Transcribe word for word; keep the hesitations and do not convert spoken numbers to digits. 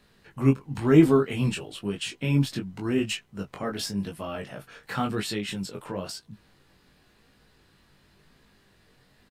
Group Braver Angels, which aims to bridge the partisan divide, have conversations across